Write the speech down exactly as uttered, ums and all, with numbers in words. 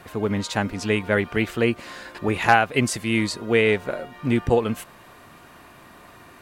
for Women's Champions League very briefly. We have interviews with uh, new Portland